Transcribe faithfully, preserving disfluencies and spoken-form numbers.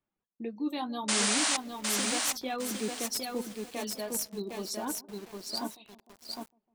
Le gouverneur nommé, Sebastião de Castro de Caldas Barbosa, s'enfuit.